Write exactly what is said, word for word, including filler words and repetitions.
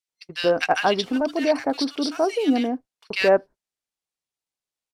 Da a a gente não vai poder arcar com isso tudo sozinha, né, porque a